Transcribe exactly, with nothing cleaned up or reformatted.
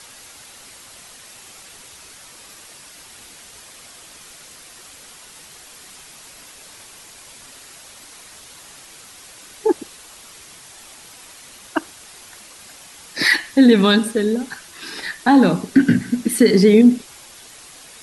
Elle est bonne celle-là. Alors, c'est- j'ai une